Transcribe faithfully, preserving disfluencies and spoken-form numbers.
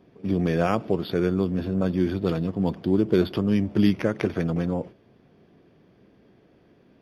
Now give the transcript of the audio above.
de humedad por ser en los meses más lluviosos del año como octubre, pero esto no implica que el fenómeno